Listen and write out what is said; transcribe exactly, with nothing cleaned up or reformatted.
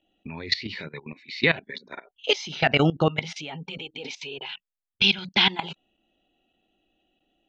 No es hija de un oficial, ¿verdad? Es hija de un comerciante de tercera, pero tan al...